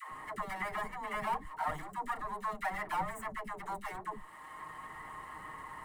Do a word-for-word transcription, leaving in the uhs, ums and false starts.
तो मिलेगा ही मिलेगा। यूट्यूब पर दोस्तों पहले डालने से, क्योंकि दोस्तों यूट्यूब